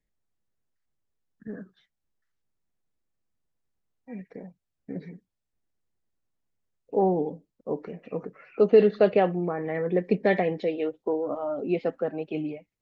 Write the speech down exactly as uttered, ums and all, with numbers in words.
Okay. ओ, okay okay. तो फिर उसका क्या मानना है, मतलब कितना टाइम चाहिए उसको अ, ये सब करने के लिए?